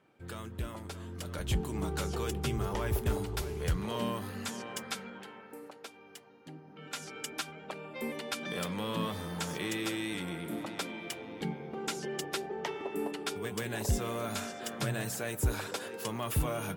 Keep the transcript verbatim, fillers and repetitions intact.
Countdown, Makachuku Maka, God be my wife now. Me more, me more, hey. When, when I saw her, when I sight her from afar.